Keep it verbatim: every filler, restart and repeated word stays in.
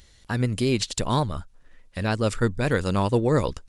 I'm engaged to Alma, and I love her better than all the world.